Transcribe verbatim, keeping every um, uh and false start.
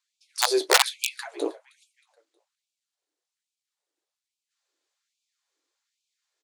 Entonces, por eso me encantó.